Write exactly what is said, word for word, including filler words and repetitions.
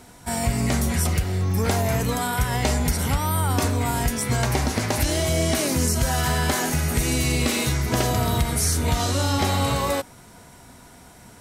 Red lines, hard lines, the things that people swallow.